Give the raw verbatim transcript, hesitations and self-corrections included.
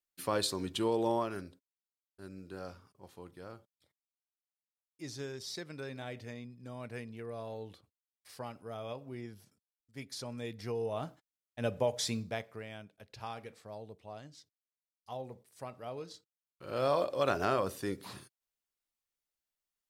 face on my jawline, and and uh, off I'd go. Is a seventeen, eighteen, nineteen-year-old front rower with Vicks on their jaw and a boxing background a target for older players, older front rowers? Uh, I don't know. I think